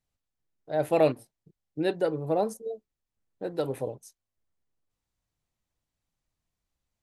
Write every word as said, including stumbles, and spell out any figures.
آه، فرنسا. نبدأ بفرنسا. نبدأ بفرنسا.